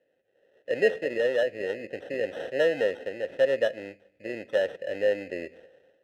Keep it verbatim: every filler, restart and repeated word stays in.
In this video right here, you can see in slow motion a center button being pressed and then the